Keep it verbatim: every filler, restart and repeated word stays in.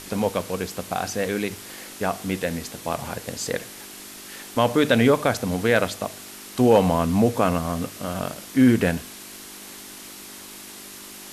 Mokapodista pääsee yli ja miten niistä parhaiten selviää. Mä oon pyytänyt jokaista mun vierasta tuomaan mukanaan yhden